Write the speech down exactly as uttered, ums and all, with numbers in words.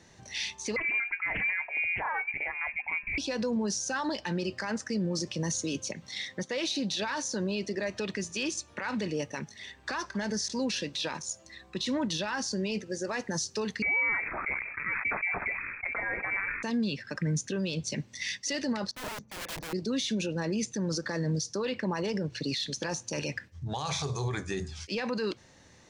Сегодня, я думаю, самой американской музыки на свете. Настоящий джаз умеют играть только здесь, правда ли это? Как надо слушать джаз? Почему джаз умеет вызывать настолько самих, как на инструменте? Все это мы обсудим с ведущим, журналистом, музыкальным историком Олегом Фришем. Здравствуйте, Олег. Маша, добрый день. Я буду